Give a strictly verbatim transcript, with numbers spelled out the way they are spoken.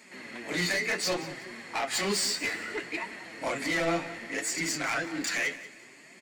Und ich denke, zum Abschluss wollen wir jetzt diesen alten Track